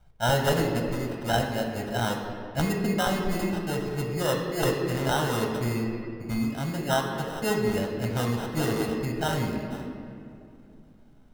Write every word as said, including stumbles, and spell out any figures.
Uh, that is the case, like that, that, um, and we can buy the influence of your spirit in order to be under God's custodian and Holy Spirit beside you.